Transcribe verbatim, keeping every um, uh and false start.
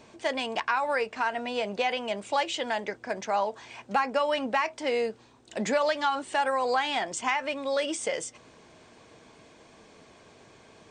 strengthening our economy and getting inflation under control by going back to drilling on federal lands, having leases.